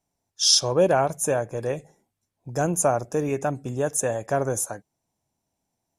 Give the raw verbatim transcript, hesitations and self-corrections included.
Sobera hartzeak ere gantza arterietan pilatzea ekar dezake.